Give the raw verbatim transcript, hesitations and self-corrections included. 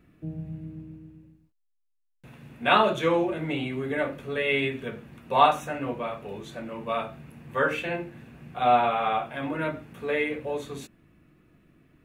Now Joe and me, we're gonna play the Bossa Nova, Bossa Nova version. Uh, I'm gonna play also